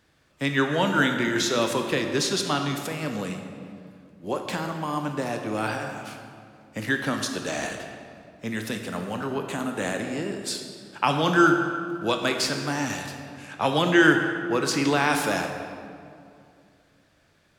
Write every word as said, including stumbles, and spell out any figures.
And you're wondering to yourself, okay, this is my new family. What kind of mom and dad do I have? And here comes the dad. And you're thinking, I wonder what kind of dad he is. I wonder what makes him mad. I wonder, what does he laugh at?